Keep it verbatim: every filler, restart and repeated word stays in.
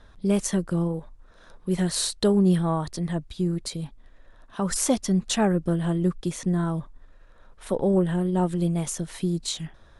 Let her go, with her stony heart and her beauty. How set and terrible her look is now, for all her loveliness of feature.